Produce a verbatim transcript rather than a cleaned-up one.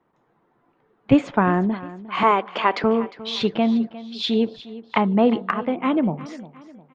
This farm had cattle, chicken, sheep, and maybe other animals.